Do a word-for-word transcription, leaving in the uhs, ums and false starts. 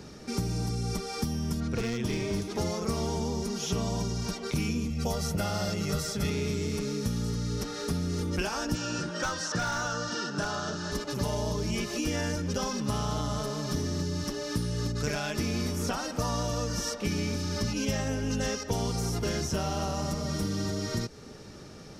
Prelepo rožo, ki poznajo svet. Planika v skalah tvojih je doma, kraljica gorskih je lepot steza.